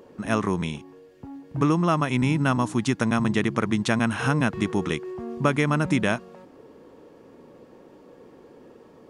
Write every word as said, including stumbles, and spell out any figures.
El-Rumi. Belum lama ini nama Fuji tengah menjadi perbincangan hangat di publik. Bagaimana tidak?